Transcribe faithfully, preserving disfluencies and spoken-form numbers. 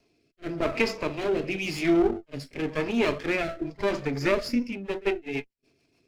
Amb aquesta mala divisió es pretenia crear un cos d'exèrcit independent.